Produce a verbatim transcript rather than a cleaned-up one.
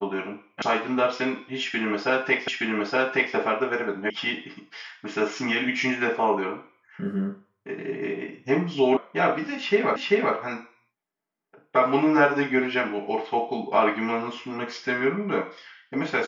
oluyorum. Saydığın derslerin hiçbirini mesela tek hiçbirini mesela tek seferde veremedim. İki mesela sinyali üçüncü defa alıyorum. Hı hı. Ee, hem zor ya bir de şey var şey var hani ben bunu nerede göreceğim bu ortaokul argümanını sunmak istemiyorum da ya mesela